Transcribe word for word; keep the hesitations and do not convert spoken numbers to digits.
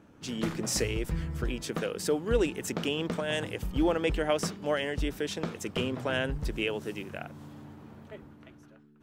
You can save for each of those. So really, it's a game plan. If you want to make your house more energy efficient, it's a game plan to be able to do that.